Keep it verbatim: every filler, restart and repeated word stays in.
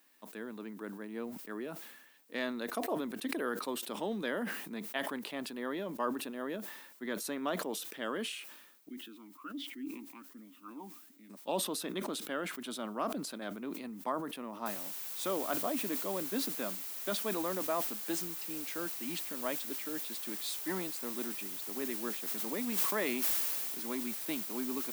out there in Living Bread Radio area. And a couple of them in particular are close to home there in the Akron-Canton area, Barberton area. We got Saint Michael's Parish, which is on Crest Street in Akron, Ohio. And also Saint Nicholas Parish, which is on Robinson Avenue in Barberton, Ohio. So I advise you to go and visit them. Best way to learn about the Byzantine Church, the Eastern rites of the Church, is to experience their liturgies, the way they worship. Because the way we pray is the way we think, the way we look at